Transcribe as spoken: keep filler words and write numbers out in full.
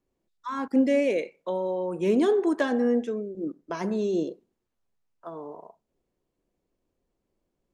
아 근데 어 예년보다는 좀 많이 어